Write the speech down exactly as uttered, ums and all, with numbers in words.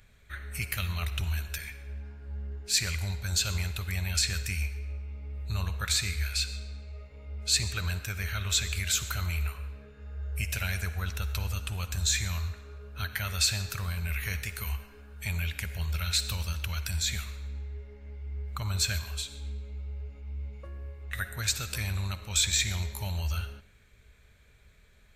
y calmar tu mente. Si algún pensamiento viene hacia ti, no lo persigas. Simplemente déjalo seguir su camino y trae de vuelta toda tu atención a cada centro energético en el que pondrás toda tu atención. Comencemos. Recuéstate en una posición cómoda